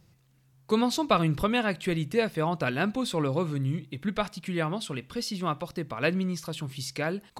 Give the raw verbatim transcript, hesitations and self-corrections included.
Commençons par une première actualité afférente à l'impôt sur le revenu et plus particulièrement sur les précisions apportées par l'administration fiscale